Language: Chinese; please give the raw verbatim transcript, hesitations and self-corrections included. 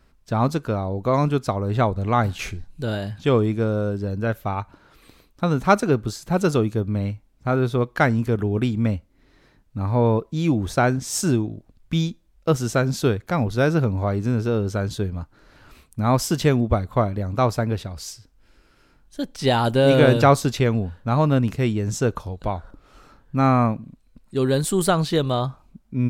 讲到这个啊，我刚刚就找了一下我的 LINE 群，对，就有一个人在发，他的他这个不是，他这时候一个妹，他就说干一个萝莉妹，然后一五三四五 B 二十三岁，干我实在是很怀疑真的是二十三岁嘛，然后四千五百块两到三个小时，是假的，一个人交四千五，然后呢你可以颜色口报，那有人数上限吗？嗯，